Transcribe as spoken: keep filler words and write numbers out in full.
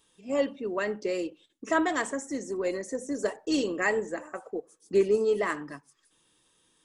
help you one day. Mhlambe ngasasizi wena sesiza izingane zakho ngelinye ilanga.